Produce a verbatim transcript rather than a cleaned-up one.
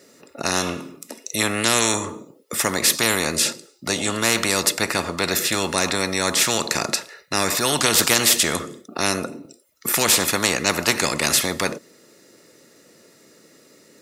And you know from experience that you may be able to pick up a bit of fuel by doing the odd shortcut. Now, if it all goes against you, and fortunately for me, it never did go against me, but